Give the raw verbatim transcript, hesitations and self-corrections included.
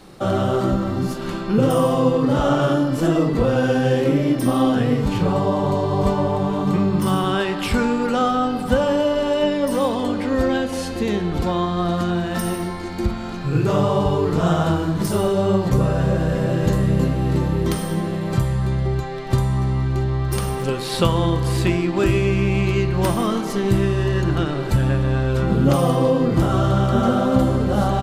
Lowlands away, my John. My true love there, all dressed in white. Lowlands away. The salt seaweed was in her hair. Lowlands.